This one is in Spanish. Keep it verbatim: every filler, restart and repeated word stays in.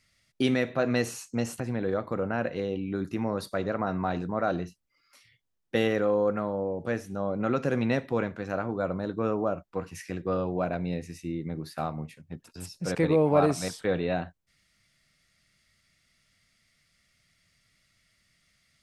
Y me, pa- me, me, casi me lo iba a coronar el último Spider-Man, Miles Morales. Pero no, pues no, no lo terminé por empezar a jugarme el God of War, porque es que el God of War a mí ese sí me gustaba mucho. Entonces Es que preferí God of como War darle es, prioridad.